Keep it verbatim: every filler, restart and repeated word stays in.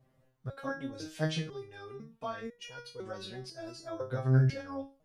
McCartney was affectionately known by Chatswood residents as our Governor-General.